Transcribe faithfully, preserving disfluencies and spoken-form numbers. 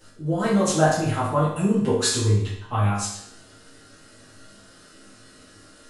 "Why not let me have my own books to read?" I asked.